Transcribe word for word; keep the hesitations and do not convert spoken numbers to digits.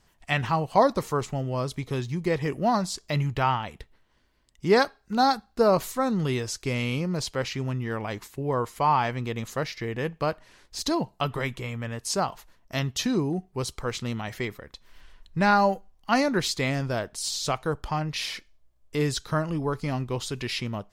and how hard the first one was because you get hit once and you died. Yep, not the friendliest game, especially when you're like four or five and getting frustrated, but still a great game in itself. And two was personally my favorite. Now, I understand that Sucker Punch is currently working on Ghost of Tsushima